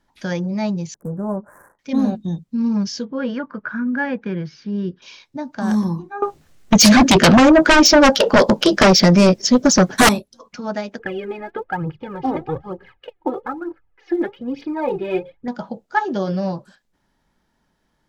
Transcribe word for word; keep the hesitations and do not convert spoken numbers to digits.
とは言えないんですけど、でも、うんうん。うん、すごいよく考えてるし、なんか、ああ、違うっていうか、前の会社は結構大きい会社で、それこそ、はい。東大とか有名なとこからも来てましたけど、結構あんまりそういうの気にしないで、なんか北海道の